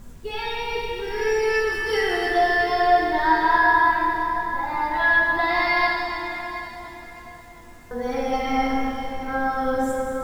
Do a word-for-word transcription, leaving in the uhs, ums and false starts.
There